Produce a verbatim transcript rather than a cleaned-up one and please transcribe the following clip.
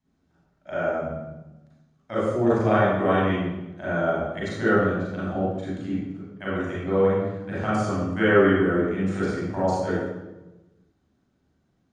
um, a fourth line grinding uh, experiment and hope to keep everything going. It has some very, very interesting prospect